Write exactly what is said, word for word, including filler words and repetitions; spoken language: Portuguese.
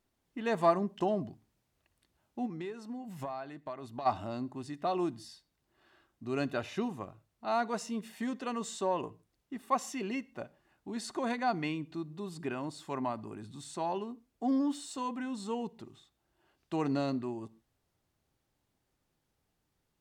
e levar um tombo. O mesmo vale para os barrancos e taludes. Durante a chuva, a água se infiltra no solo e facilita o escorregamento dos grãos formadores do solo uns sobre os outros, tornando